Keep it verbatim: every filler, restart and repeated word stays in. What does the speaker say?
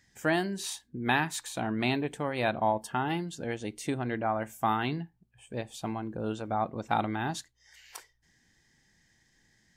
Friends, masks are mandatory at all times. There is a two hundred dollar fine if someone goes about without a mask.